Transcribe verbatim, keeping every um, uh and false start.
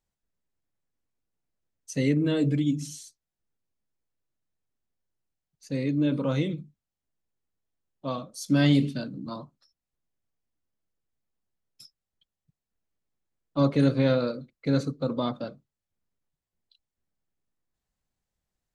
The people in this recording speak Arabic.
سيدنا إدريس. سيدنا إبراهيم. اه إسماعيل فعلا اه. اه كده فيها كده ستة أربعة فعلا.